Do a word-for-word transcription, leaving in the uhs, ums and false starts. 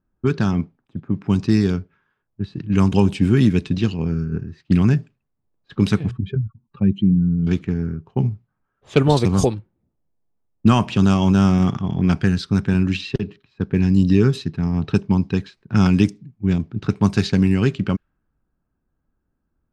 veux, tu as un petit peu pointé euh, l'endroit où tu veux, il va te dire euh, ce qu'il en est. C'est comme ça qu'on fonctionne. On travaille avec, une, avec euh, Chrome. Seulement avec Chrome. Non, puis on a, on a, on appelle ce qu'on appelle un logiciel qui s'appelle un I D E, c'est un traitement de texte, un, oui, un traitement de texte amélioré qui permet